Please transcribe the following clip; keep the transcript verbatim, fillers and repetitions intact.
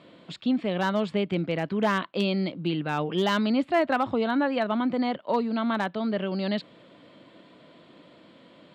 quince grados de temperatura en Bilbao. La ministra de Trabajo, Yolanda Díaz, va a mantener hoy una maratón de reuniones